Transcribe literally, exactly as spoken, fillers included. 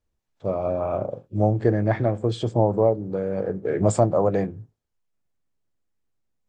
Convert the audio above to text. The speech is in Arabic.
فممكن ان احنا نخش في موضوع ال- ال- مثلا الاولاني.